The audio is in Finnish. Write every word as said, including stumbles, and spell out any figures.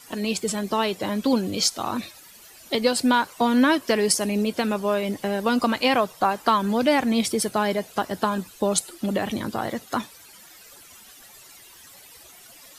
nistisen taiteen tunnistaa. Et jos mä oon näyttelyssä, niin miten mä voin, voinko mä erottaa, että tää on modernistista taidetta ja tää on postmodernia taidetta?